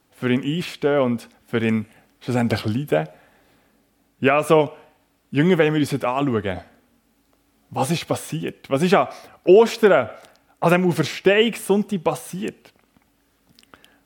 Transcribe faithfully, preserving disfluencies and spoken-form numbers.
für ihn einstehen und für ihn schlussendlich leiden. Ja, also, Jünger, wollen wir uns heute anschauen. Was ist passiert? Was ist an Ostern, an diesem Auferstehungssonntag passiert?